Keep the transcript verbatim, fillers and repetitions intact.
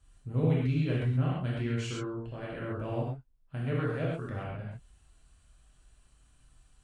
No, indeed, I do not, my dear sir, replied Arabella. I never have forgotten it.